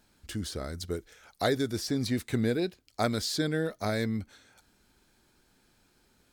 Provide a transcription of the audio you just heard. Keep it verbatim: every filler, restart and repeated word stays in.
two sides, but either the sins you've committed, I'm a sinner, I'm